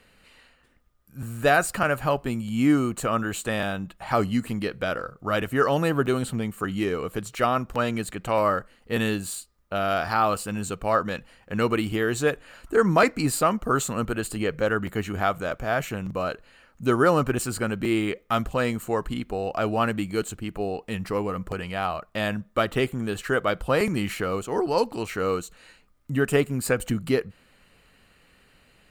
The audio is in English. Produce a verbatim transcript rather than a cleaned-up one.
that's kind of helping you to understand how you can get better, right? If you're only ever doing something for you, if it's John playing his guitar in his uh, house, in his apartment, and nobody hears it, there might be some personal impetus to get better because you have that passion, but the real impetus is going to be, I'm playing for people. I want to be good so people enjoy what I'm putting out. And by taking this trip, by playing these shows or local shows, you're taking steps to get